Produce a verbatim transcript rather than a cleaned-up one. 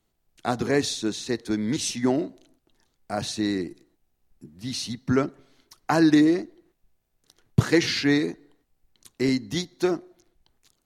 adresse cette mission à ses disciples, allez, prêchez et dites